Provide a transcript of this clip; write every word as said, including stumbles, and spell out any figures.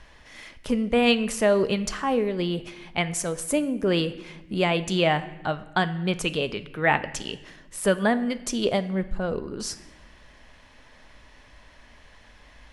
conveying so entirely and so singly the idea of unmitigated gravity, solemnity, and repose.